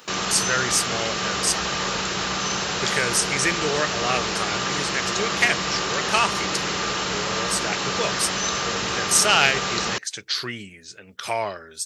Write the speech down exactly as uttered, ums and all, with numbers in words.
It's very small outside. Because he's indoor a lot of the time, and he's next to a couch, or a coffee table, or a stack of books. When he's outside, he's next to trees and cars